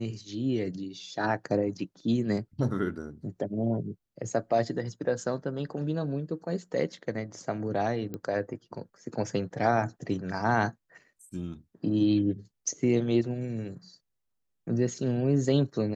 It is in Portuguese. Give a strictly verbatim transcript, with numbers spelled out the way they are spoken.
energia, de chakra, de ki, né? É verdade. Então, essa parte da respiração também combina muito com a estética, né? De samurai, do cara ter que con- se concentrar, treinar Sim. e ser mesmo um, vamos dizer assim, um exemplo, né?